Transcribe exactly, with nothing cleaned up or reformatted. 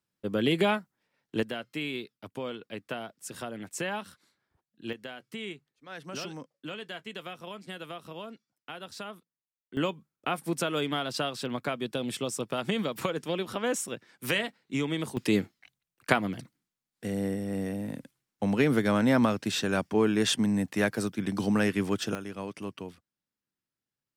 ובליגה, לדעתי, הפועל הייתה צריכה לנצח, לדעתי, שמה, יש משהו... לא, לא לדעתי, דבר אחרון, שנייה דבר אחרון, עד עכשיו, לא, אף קבוצה לא אימה על השער של מכבי יותר מ-שלוש עשרה פעמים, והפועל אתמול עם חמש עשרה, ואיומים איכותיים. כמה מהם? אומרים, וגם אני אמרתי שלהפועל יש מין נטייה כזאת לגרום ליריבות שלה להיראות לא טוב.